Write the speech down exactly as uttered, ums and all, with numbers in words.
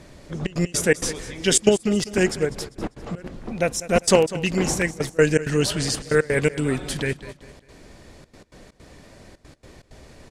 big mistakes, just small mistakes, but, but that's that's all. A big mistake was very dangerous with this player. I don't do it today.